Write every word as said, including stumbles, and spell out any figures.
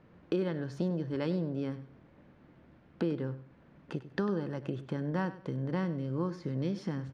eran los indios de la India, pero que toda la cristiandad tendrá negocio en ellas,